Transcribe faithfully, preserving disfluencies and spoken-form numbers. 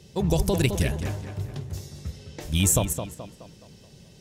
og godt å drikke. Gi sats.